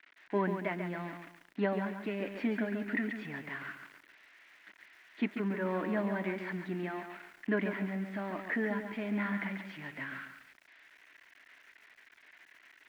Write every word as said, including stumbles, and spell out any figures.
온 땅이여 여호와께 즐거이 부를지어다. 기쁨으로 여호와를 섬기며 노래하면서 그 앞에 나아갈지어다.